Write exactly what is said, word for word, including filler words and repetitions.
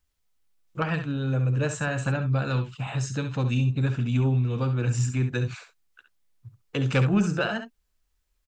راح المدرسة، يا سلام بقى لو في حصتين فاضيين كده في اليوم، الموضوع بيبقى لذيذ جدا. الكابوس بقى